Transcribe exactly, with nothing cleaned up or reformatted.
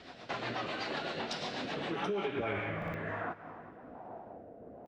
Recorded by